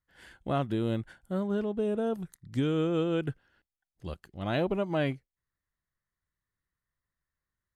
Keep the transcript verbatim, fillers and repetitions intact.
while doing a little bit of good. Look, when I open up my